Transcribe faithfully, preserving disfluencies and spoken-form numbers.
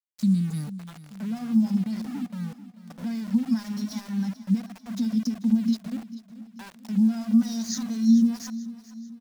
ci mim réew loolu moom doyagul maa ngi ñaan nag bépp autorité bu ma dégg nga may xale yi nga xam